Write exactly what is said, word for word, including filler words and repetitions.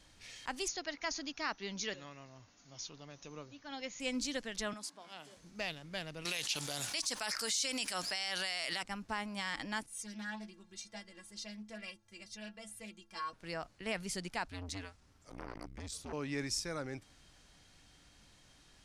Ha visto per caso Di Caprio in giro? No, no, no, assolutamente proprio. Dicono che sia in giro per già uno spot. Eh, bene, bene, per Lecce, bene. Lecce palcoscenico per la campagna nazionale di pubblicità della seicento elettrica, ci dovrebbe essere Di Caprio. Lei ha visto Di Caprio in giro? Allora, l'ho visto ieri sera mentre